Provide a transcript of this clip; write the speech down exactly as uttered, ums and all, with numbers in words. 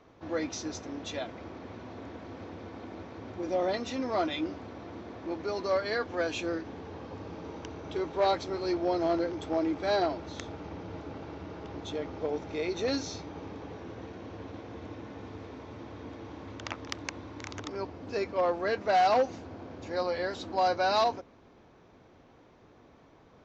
brake system check. With our engine running, we'll build our air pressure to approximately one hundred twenty pounds. Check both gauges. We'll take our red valve, trailer air supply valve,